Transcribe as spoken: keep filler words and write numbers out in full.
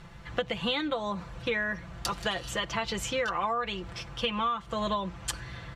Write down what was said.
But the handle here, up that attaches here, already came off. The little